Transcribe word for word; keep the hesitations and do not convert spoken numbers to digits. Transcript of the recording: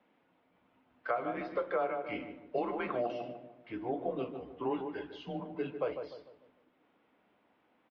Cabe destacar que Orbegoso quedó con el control del sur del país.